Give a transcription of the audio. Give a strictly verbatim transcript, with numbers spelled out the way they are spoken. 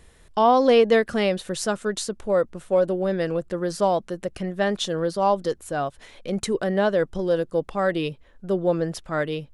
All laid their claims for suffrage support before the women, with the result that the convention resolved itself into another political party, the Woman's Party.